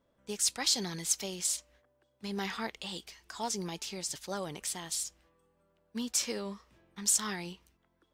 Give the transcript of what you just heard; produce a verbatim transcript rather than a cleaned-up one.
The expression on his face made my heart ache, causing my tears to flow in excess. Me too. I'm sorry.